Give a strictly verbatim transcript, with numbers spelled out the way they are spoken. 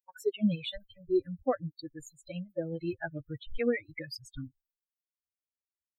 Oxygenation can be important to the sustainability of a particular ecosystem.